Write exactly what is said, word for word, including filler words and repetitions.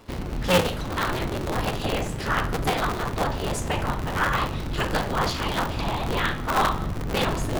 คลินิกของเราเนี่ยมีตัวให้เทสค่ะคุณเจลองทำตัวเทสไปก่อนก็ได้ถ้าเกิดว่าใช้แล้วแพ้เนี่ยก็ไม่ต้องซื้อ